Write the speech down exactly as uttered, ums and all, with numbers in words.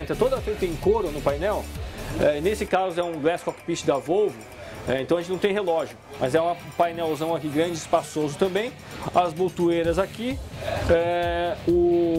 É toda feita em couro no painel. É, nesse caso é um Glass Cockpit da Volvo, é, então a gente não tem relógio, mas é um painelzão aqui grande, espaçoso também. As botoeiras aqui, é, o